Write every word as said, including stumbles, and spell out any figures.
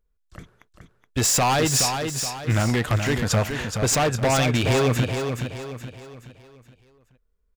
besides, besides no, I'm going to contradict myself. Besides buying the Halo Infinite,